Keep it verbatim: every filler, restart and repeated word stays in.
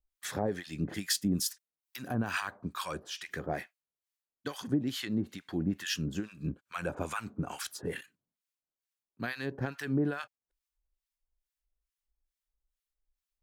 freiwilligen Kriegsdienst in einer Hakenkreuzstickerei. Doch will ich hier nicht die politischen Sünden meiner Verwandten aufzählen. Meine Tante Miller